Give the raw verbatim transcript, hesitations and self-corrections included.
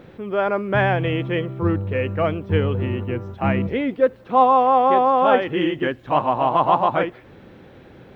than a man eating fruitcake until he gets tight. He gets tight. Gets tight. He gets tight.